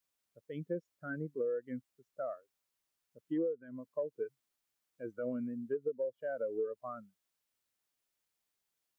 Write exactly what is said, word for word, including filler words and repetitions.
the faintest tiny blur against the stars, a few of them occulted, as though an invisible shadow were upon them.